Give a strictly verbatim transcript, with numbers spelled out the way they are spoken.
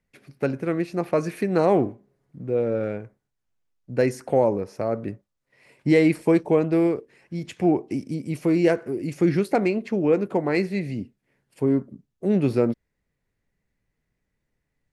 Tipo, tu tá literalmente na fase final da, da escola, sabe? E aí foi quando. E, tipo, e, e e foi, a- e foi justamente o ano que eu mais vivi. Foi um dos anos.